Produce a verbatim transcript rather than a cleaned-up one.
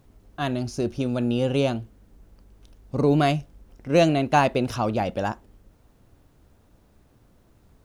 อ่านหนังสือพิมพ์วันนี้เรียงรู้ไหมเรื่องนั้นกลายเป็นข่าวใหญ่ไปละ